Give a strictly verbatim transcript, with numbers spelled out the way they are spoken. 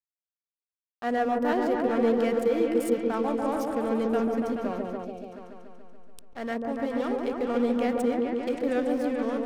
Un avantage est que l'on est gâté et que ses parents pensent que l'on est un petit ange. Un inconvénient est que l'on est gâté et que le reste du monde